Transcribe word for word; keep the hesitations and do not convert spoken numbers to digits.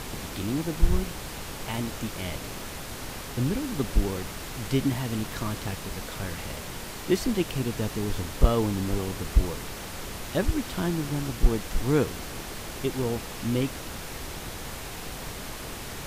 the beginning of the board and at the end. The middle of the board didn't have any contact with the cutter head. This indicated that there was a bow in the middle of the board. Every time you run the board through, it will make